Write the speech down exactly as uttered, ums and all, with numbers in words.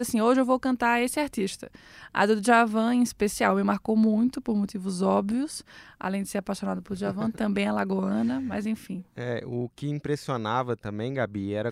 assim, hoje eu vou cantar esse artista. A do Djavan, em especial, me marcou muito por motivos óbvios. Além de ser apaixonado por Djavan, também é lagoana, mas enfim. É, o que impressionava também, Gabi, era